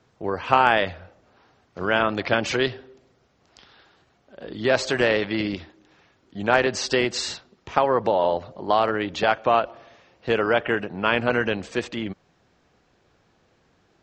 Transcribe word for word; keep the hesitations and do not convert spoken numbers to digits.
were high around the country. Uh, yesterday, the United States Powerball lottery jackpot hit a record nine hundred fifty